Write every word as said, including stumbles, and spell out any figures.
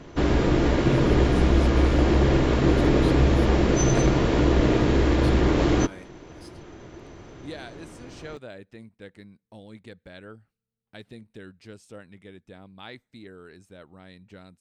Yeah, it's a show that I think that can only get better. I think they're just starting to get it down. My fear is that Rian Johnson